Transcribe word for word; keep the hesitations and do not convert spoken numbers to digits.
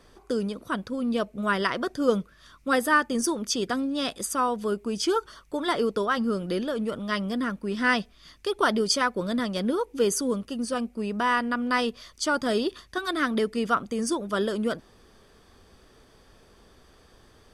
từ những khoản thu nhập ngoài lãi bất thường. Ngoài ra, tín dụng chỉ tăng nhẹ so với quý trước cũng là yếu tố ảnh hưởng đến lợi nhuận ngành ngân hàng quý hai. Kết quả điều tra của Ngân hàng Nhà nước về xu hướng kinh doanh quý ba năm nay cho thấy các ngân hàng đều kỳ vọng tín dụng và lợi nhuận